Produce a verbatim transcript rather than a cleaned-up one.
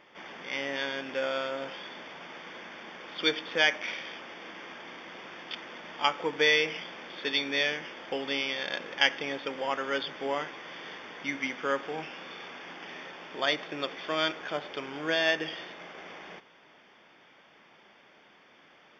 and uh, Swiftech Aqua Bay sitting there, holding, uh, acting as a water reservoir, U V purple. Lights in the front, custom red.